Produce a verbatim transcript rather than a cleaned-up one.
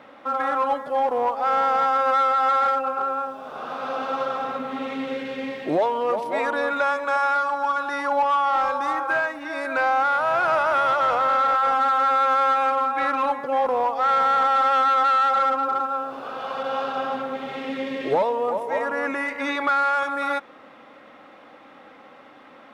بالقرآن واغفر لنا ولوالدينا بالقرآن واغفر لإمامنا